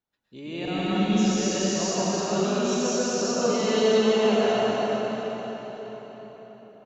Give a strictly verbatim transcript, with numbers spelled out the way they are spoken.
Et en mille sept cent quatre-vingt-dix-neuf,